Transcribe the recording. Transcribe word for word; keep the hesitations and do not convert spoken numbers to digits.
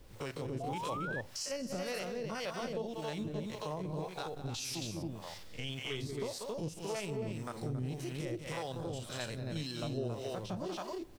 senza avere mai avuto un aiuto economico da nessuno, e in questo costruendo una community che è pronta a sostenere il lavoro che facciamo noi